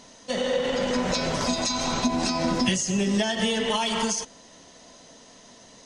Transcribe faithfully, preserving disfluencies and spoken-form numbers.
Bismillah deyip ay kız